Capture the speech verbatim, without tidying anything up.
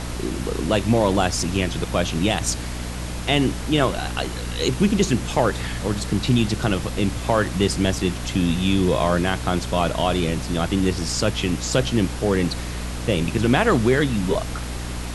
like more or less he answered the question, yes. And, you know, if we could just impart or just continue to kind of impart this message to you, our NatCon Squad audience, you know, I think this is such an, such an important thing, because no matter where you look,